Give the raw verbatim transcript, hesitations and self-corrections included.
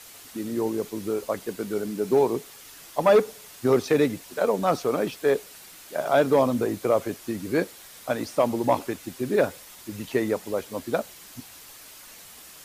yeni yol yapıldı A K P döneminde, doğru. Ama hep görsele gittiler. Ondan sonra işte Erdoğan'ın da itiraf ettiği gibi hani İstanbul'u mahvettik dedi ya, dikey yapılaşma falan.